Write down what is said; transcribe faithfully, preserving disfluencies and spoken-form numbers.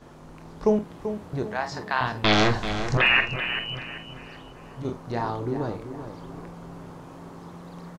พรุ่งพรุ่งหยุดราชการหยุดยาวด้วย